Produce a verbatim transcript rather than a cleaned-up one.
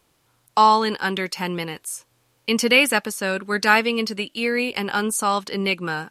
all in under ten minutes. In today's episode, we're diving into the eerie and unsolved enigma